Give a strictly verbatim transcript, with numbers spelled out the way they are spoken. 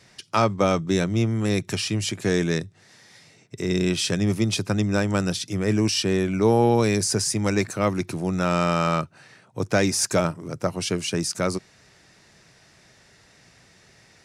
אבא בימים קשים שכאלה, שאני מבין שאתה נמנה עם, עם אלו שלא ססים עלי קרב לכיוון אותה עסקה, ואתה חושב שהעסקה הזאת